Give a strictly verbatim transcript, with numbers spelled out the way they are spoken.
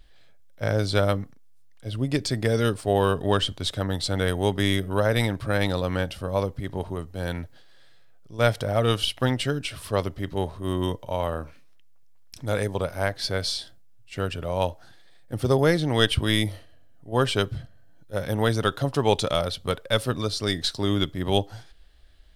As um, as we get together for worship this coming Sunday, we'll be writing and praying a lament for all the people who have been left out of Spring Church, for all the people who are not able to access church at all, and for the ways in which we worship uh, in ways that are comfortable to us, but effortlessly exclude the people